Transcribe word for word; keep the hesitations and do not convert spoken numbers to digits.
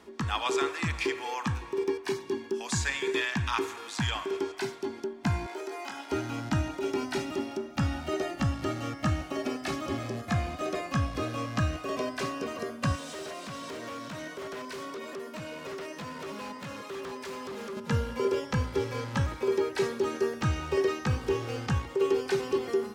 نوازنده کیبورد حسین افروزیان.